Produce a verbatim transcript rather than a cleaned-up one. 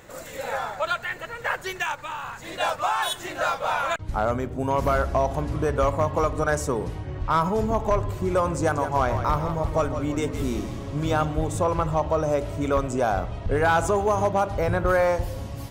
আৰু আমি পুনৰবাৰ অসম টুডে দৰ্শকসকলক জনাইছো আহোমসকল খিলঞ্জীয়া নহয় আহোমসকল বিদেশী মিয়া মুছলমানসকলহে খিলঞ্জীয়া ৰাজহুৱা সভাত এনেদৰে